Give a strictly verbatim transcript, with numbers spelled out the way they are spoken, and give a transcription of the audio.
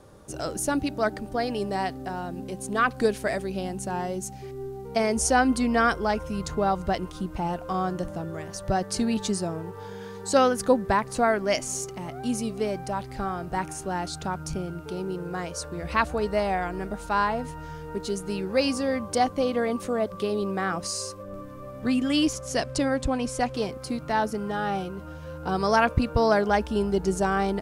So some people are complaining that um, it's not good for every hand size, and some do not like the twelve button keypad on the thumb rest, but to each his own. So let's go back to our list at ezvid.com backslash top ten gaming mice. We are halfway there on number five, which is the Razer DeathAder Infrared Gaming Mouse. Released September twenty-second, two thousand nine. Um, a lot of people are liking the design